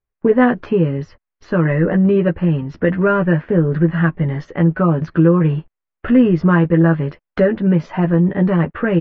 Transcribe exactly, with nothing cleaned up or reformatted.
without tears, sorrow and neither pains, but rather filled with happiness and God's glory. Please, my beloved, don't miss heaven, and I pray